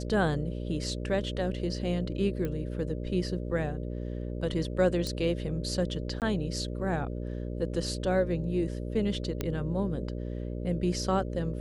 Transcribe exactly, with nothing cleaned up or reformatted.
Done, he stretched out his hand eagerly for the piece of bread, but his brothers gave him such a tiny scrap that the starving youth finished it in a moment and besought them